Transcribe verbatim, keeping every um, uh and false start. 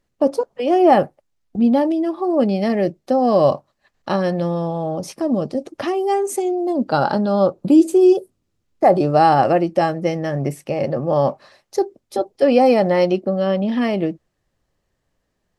まあちょっとやや南の方になると、あの、しかもちょっと海岸線なんか、あの、ビーチあたりは割と安全なんですけれども、ちょ、ちょっとやや内陸側に入る